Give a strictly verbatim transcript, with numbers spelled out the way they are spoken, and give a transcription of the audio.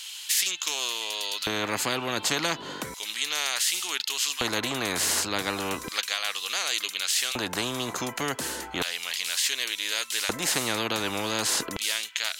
cinco de Rafael Bonachela combina cinco virtuosos bailarines, la, gal- la galardonada iluminación de Damien Cooper y la imaginación y habilidad de la diseñadora de modas Bianca